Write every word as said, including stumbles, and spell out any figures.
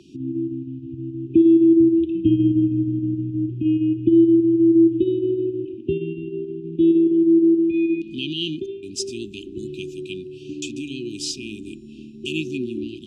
My mom instilled that work ethic, and she did always say that anything you want,